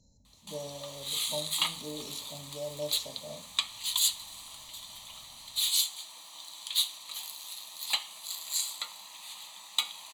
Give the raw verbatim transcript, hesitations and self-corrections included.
The, the counting row is on your left side, right?